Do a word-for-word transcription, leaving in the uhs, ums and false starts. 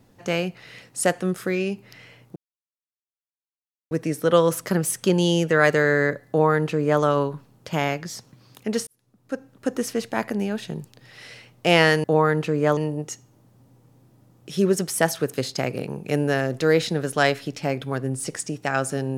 day, set them free with these little kind of skinny, they're either orange or yellow tags, and just put put this fish back in the ocean. And orange or yellow. And he was obsessed with fish tagging. In the duration of his life, he tagged more than sixty thousand